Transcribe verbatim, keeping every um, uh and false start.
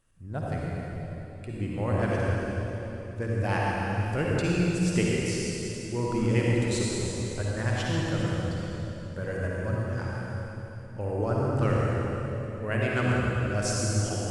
Nothing can be more evident than that thirteen states will be able to support a national government better than one half or one third or any number less than the whole.